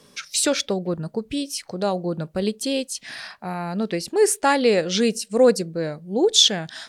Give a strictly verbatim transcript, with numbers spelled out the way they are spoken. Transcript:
все что угодно купить, куда угодно полететь. Ну, то есть мы стали жить вроде бы лучше,